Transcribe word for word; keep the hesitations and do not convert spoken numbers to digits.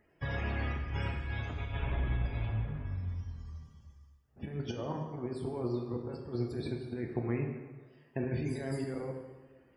Thanks, Joe. This was the best presentation today for me. And I think I'm your